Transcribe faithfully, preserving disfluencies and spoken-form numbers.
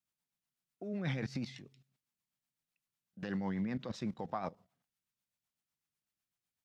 un ejercicio del movimiento asincopado